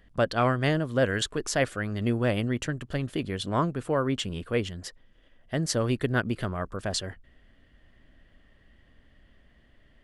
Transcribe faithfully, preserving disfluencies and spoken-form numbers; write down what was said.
But our man of letters quit ciphering the new way and returned to plain figures long before reaching equations, and so he could not become our professor.